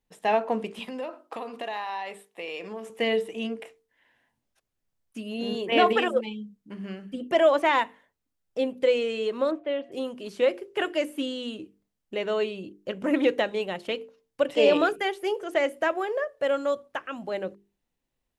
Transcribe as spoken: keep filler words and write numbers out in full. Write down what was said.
Estaba compitiendo contra este Monsters inc Sí, de no, pero Disney. Ujú. sí, pero, o sea, entre Monsters inc y Shrek, creo que sí le doy el premio también a Shrek. Porque Sí, Monsters inc, o sea, está buena, pero no tan bueno.